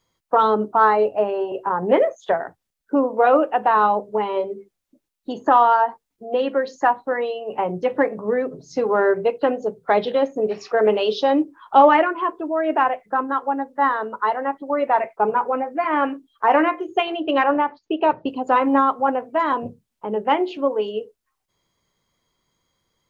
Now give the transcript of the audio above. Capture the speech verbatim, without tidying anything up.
from by a uh, minister who wrote about when he saw neighbors suffering and different groups who were victims of prejudice and discrimination. Oh, I don't have to worry about it because I'm not one of them. I don't have to worry about it because I'm not one of them. I don't have to say anything. I don't have to speak up because I'm not one of them. And eventually,